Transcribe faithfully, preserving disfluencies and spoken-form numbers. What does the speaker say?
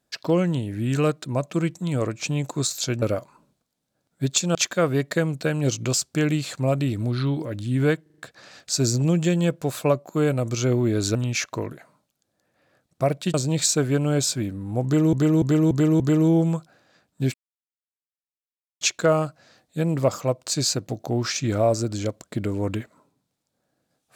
Školní výlet maturitního ročníku střední. Většina věkem téměř dospělých mladých mužů a dívek se znuděně poflakuje na břehu jezerní školy. Partička z nich se věnuje svým mobilům, bilu, bilu, bilu, bilům, děvčička, jen dva chlapci se pokouší házet žabky do vody.